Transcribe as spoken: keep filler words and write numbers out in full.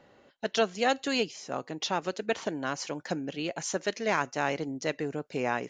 Adroddiad dwyieithog yn trafod y berthynas rhwng Cymru a sefydliadau'r Undeb Ewropeaidd.